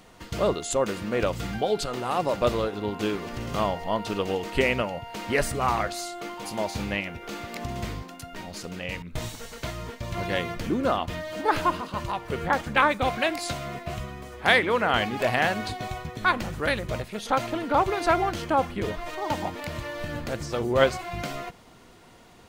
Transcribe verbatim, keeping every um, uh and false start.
Well, the sword is made of molten lava, but it'll do. Oh, onto the volcano. Yes, Lars. It's an awesome name. Awesome name. Okay, Luna. Prepare to die, goblins. Hey, Luna, I need a hand. Ah, not really, but if you stop killing goblins, I won't stop you. Oh, that's the worst.